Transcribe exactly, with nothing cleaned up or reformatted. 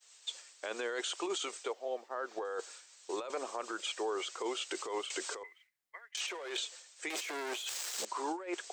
And they're exclusive to Home Hardware, eleven hundred stores coast to coast to coast. Parts Choice features great